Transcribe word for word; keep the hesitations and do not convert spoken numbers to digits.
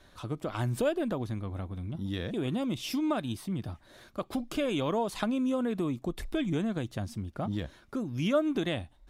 가급적 안 써야 된다고 생각을 하거든요. 예. 이게 왜냐하면 쉬운 말이 있습니다. 그러니까 국회에 여러 상임위원회도 있고 특별위원회가 있지 않습니까? 예. 그 위원들의